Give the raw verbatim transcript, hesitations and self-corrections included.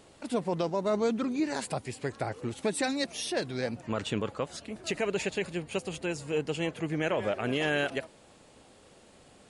Bardzo podoba, bo ja byłem drugi raz na tym spektaklu. Specjalnie przyszedłem. Marcin Borkowski. Ciekawe doświadczenie, chociażby przez to, że to jest wydarzenie trójwymiarowe, a nie jak